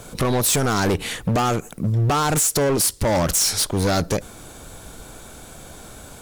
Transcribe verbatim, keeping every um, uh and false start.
promozionali. Bar- Barstool Sports, scusate.